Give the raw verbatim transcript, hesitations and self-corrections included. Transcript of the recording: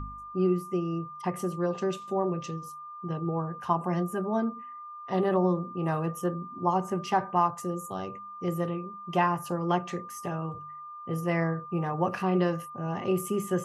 use the Texas Realtors form, which is the more comprehensive one. And it'll, you know, it's a, lots of check boxes like, is it a gas or electric stove? Is there, you know, what kind of uh, A C system